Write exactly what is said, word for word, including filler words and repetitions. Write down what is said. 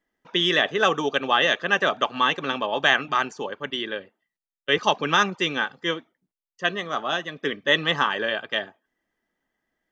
ปีแหละที่เราดูกันไว้อะก็น่าจะแบบดอกไม้กำลังแบบว่าแบนบานสวยพอดีเลยเฮ้ยขอบคุณมากจริงๆอะคือฉันยังแบบว่ายังตื่นเต้นไม่หายเลยอะแก